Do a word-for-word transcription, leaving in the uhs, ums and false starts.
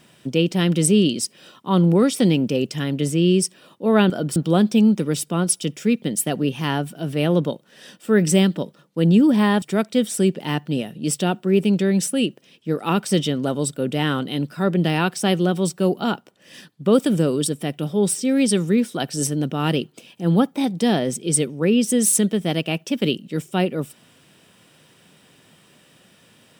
daytime disease, on worsening daytime disease, or on blunting the response to treatments that we have available. For example, when you have obstructive sleep apnea, you stop breathing during sleep, your oxygen levels go down and carbon dioxide levels go up. Both of those affect a whole series of reflexes in the body, and what that does is it raises sympathetic activity, your fight or